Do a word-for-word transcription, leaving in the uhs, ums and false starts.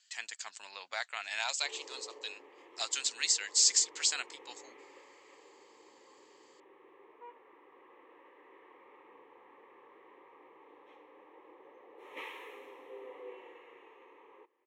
tend to come from a low background. And I was actually doing something, I was doing some research. sixty percent of people who